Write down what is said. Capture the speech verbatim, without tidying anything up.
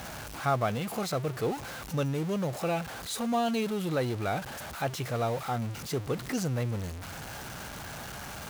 हाबानि खरसाफोरखौ मोन्नैबो नखरा समानै रुजुलायोब्ला आथिखालाव आं जोबोद गोजोन्नाय मोनो।